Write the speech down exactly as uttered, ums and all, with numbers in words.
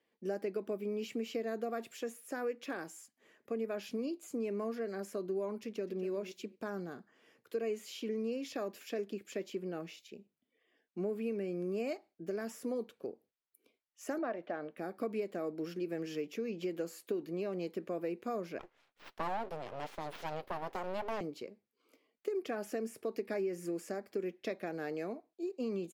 Dlatego powinniśmy się radować przez cały czas, ponieważ nic nie może nas odłączyć od miłości Pana, która jest silniejsza od wszelkich przeciwności. Mówimy nie dla smutku. Samarytanka, kobieta o burzliwym życiu, idzie do studni o nietypowej porze. W południe, myśląc, że nikogo tam nie będzie. Tymczasem spotyka Jezusa, który czeka na nią i inicjuje